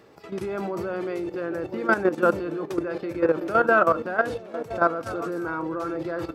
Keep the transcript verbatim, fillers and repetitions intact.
پیری مزاحم اینترنتی و نجات دو کودک گرفتار در آتش توسط ماموران گشت